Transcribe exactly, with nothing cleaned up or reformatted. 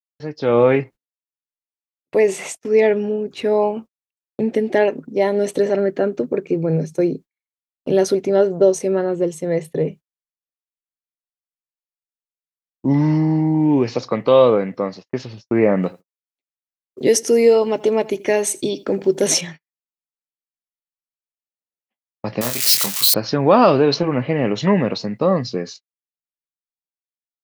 ¿Qué has hecho hoy? Pues estudiar mucho, intentar ya no estresarme tanto porque, bueno, estoy en las últimas dos semanas del semestre. Uh, estás con todo entonces. ¿Qué estás estudiando? Yo estudio matemáticas y computación. Matemáticas y computación. Wow, debe ser una genia de los números entonces.